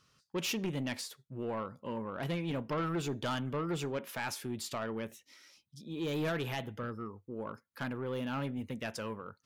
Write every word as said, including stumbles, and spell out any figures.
what should be the next war over? I think, you know, burgers are done. Burgers are what fast food started with. Yeah, you already had the burger war kind of really, and I don't even think that's over.